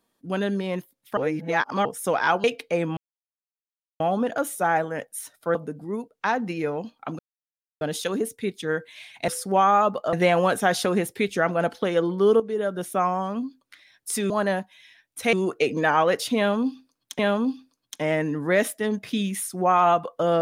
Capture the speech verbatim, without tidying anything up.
When a man, so I make a moment of silence for the group ideal. I'm going to show his picture and swab. Then once I show his picture, I'm going to play a little bit of the song to want to take to acknowledge him, him, and rest in peace, Swab. Uh,